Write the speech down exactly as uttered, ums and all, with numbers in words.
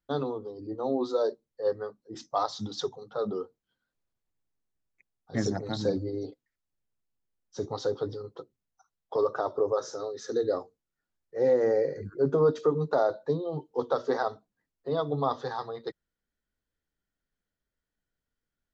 na nuvem, ele não usa é, espaço do seu computador. Aí Exatamente. você consegue, você consegue fazer um, colocar a aprovação, isso é legal. É, eu vou te perguntar, tem outra ferramenta, tem alguma ferramenta